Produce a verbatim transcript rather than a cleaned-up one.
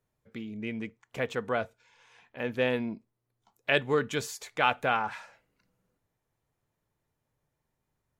be needing to catch her breath. And then Edward just got uh,